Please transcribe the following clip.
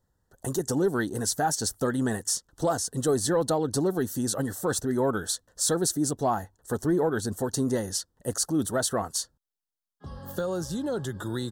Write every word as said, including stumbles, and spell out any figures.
and get delivery in as fast as thirty minutes. Plus, enjoy zero dollars delivery fees on your first three orders. Service fees apply for three orders in fourteen days. Excludes restaurants. Fellas, you know Degree